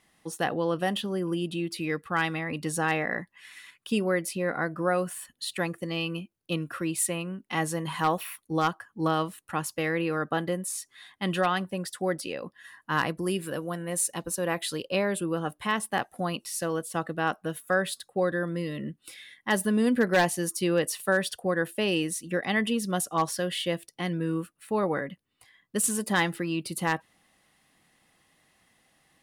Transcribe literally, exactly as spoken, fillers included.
that will eventually lead you to your primary desire. Keywords here are growth, strengthening, increasing, as in health, luck, love, prosperity, or abundance, and drawing things towards you. Uh, I believe that when this episode actually airs, we will have passed that point. So let's talk about the first quarter moon. As the moon progresses to its first quarter phase, your energies must also shift and move forward. This is a time for you to tap